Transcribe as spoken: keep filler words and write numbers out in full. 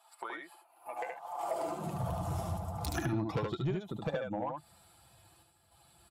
Please. Okay. And we'll close it just a tad more.